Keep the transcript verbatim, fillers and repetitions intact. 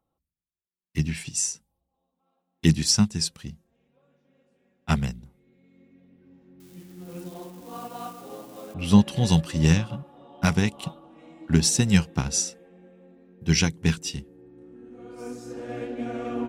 et du Fils, et du Saint-Esprit. Amen. Nous entrons en prière avec « Le Seigneur passe » de Jacques Berthier. Le Seigneur